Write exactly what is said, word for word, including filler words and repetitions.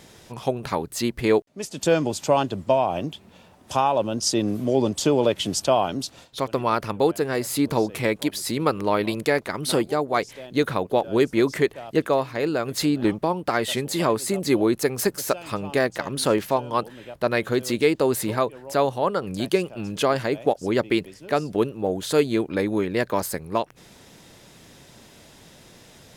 空頭支票。Mister Turnbull's trying to bind parliaments in more than two elections times。索頓話譚寶正係試圖騎劫市民來年嘅減稅優惠，要求國會表決一個喺兩次聯邦大選之後先至會正式實行嘅減稅方案。但係佢自己到時候就可能已經唔再喺國會入邊，根本無需要理會呢一個承諾。